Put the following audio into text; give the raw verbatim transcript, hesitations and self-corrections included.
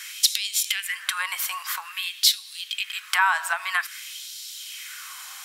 Space doesn't do anything for me too. It, it, it does. I mean, I